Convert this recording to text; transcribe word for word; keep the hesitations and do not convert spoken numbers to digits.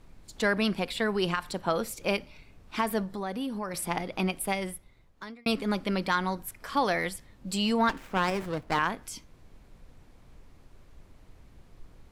disturbing picture we have to post. It has a bloody horse head, and it says underneath in like the McDonald's colors, do you want fries with that?